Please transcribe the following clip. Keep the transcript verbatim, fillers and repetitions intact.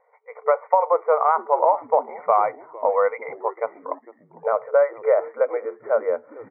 You can press the follow button on Apple or Spotify or wherever you get your podcasts from. Now, today's guest, let me just tell you,